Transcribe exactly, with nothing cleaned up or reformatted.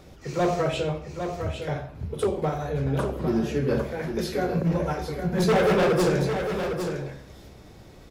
Your blood pressure, your blood pressure. Okay. We'll talk about that in a minute. Talk about the sugar. Okay. Let's go. Let's go. Let's go.